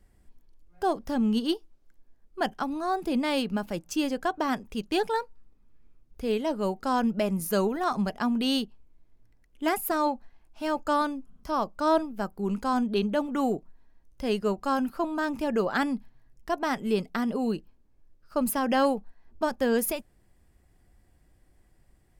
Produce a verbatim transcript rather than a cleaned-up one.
Cậu thầm nghĩ, mật ong ngon thế này mà phải chia cho các bạn thì tiếc lắm. Thế là gấu con bèn giấu lọ mật ong đi. Lát sau, heo con, thỏ con và cún con đến đông đủ. Thấy gấu con không mang theo đồ ăn, các bạn liền an ủi. Không sao đâu, bọn tớ sẽ